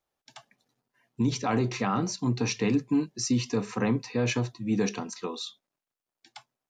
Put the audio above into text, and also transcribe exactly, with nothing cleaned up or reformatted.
Nicht alle Clans unterstellten sich der Fremdherrschaft widerstandslos.